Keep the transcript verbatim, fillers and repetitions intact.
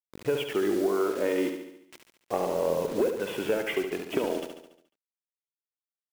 history where a uh, witness has actually been killed.